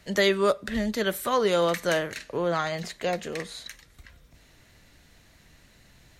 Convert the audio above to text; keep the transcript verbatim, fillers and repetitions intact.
They printed a folio of the Rhode Island schedules.